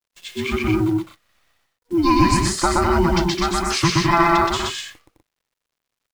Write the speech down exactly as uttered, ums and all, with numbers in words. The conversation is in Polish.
Nie jest w stanie nauczyć nas przyjaźń.